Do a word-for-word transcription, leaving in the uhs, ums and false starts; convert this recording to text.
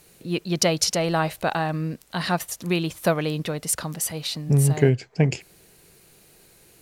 y- your day-to-day life. But um, I have really thoroughly enjoyed this conversation. Mm, so. Good, thank you.